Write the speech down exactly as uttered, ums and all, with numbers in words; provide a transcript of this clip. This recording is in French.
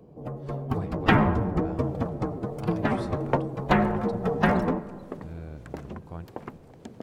Ouais, ouais. Bah, pareil, je sais pas trop. Euh, encore une...